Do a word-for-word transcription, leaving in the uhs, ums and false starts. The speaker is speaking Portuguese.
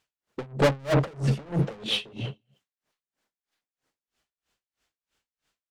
Bonecas vintage